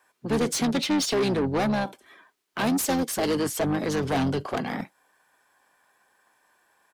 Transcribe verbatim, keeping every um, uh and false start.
With the temperatures starting to warm up, I'm so excited the summer is around the corner.